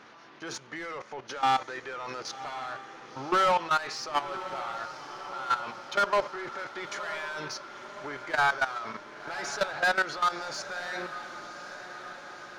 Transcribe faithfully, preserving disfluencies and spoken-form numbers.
Just beautiful job they did on this car. Real nice, solid car. Um, turbo three fifty trans. We've got a um, nice set of headers on this thing.